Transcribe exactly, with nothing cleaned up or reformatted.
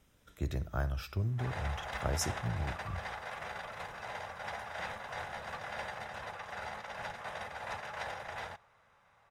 Geht in einer Stunde und dreißig Minuten.